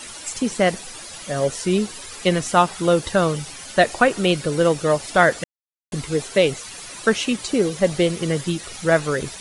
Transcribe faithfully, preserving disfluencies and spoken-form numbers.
He said, "Elsie," in a soft, low tone that quite made the little girl start into his face, for she too had been in a deep reverie.